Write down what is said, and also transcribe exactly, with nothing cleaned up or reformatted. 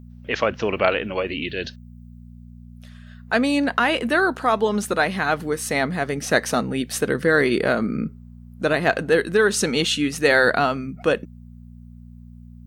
if I'd thought about it in the way that you did. I mean, I there are problems that I have with Sam having sex on leaps that are very, um, that I have, there, there are some issues there, um, but